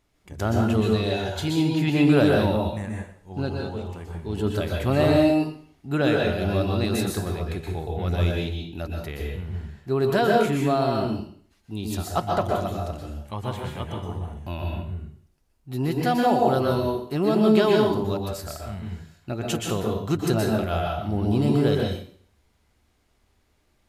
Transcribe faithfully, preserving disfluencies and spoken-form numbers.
壇上ではちにんきゅうにんぐらいの大所帯、去年ぐらいから エムワン のね予選とかで結構話題になって、で俺ダウきゅうまんにさ会ったことなかったんだよ。あ、確かに会ったことない。うん、でネタも俺あの エムワン のギャオの動画あってさ、なんかちょっとグッてなるからもうにねんぐらい